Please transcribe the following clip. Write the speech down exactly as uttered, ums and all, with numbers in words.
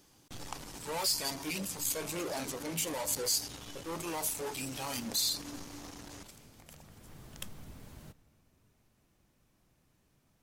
Ross campaigned for federal and provincial office a total of fourteen times.